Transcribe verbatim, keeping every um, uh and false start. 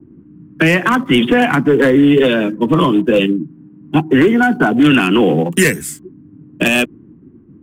active, say at the uh, regional tribunal, no. Yes. Uh,